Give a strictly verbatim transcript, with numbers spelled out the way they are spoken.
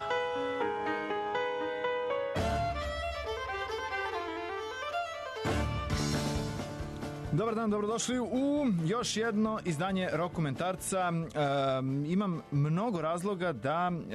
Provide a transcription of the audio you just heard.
Dobar dan, dobrodošli u još jedno izdanje Rock Komentarca. E, imam mnogo razloga da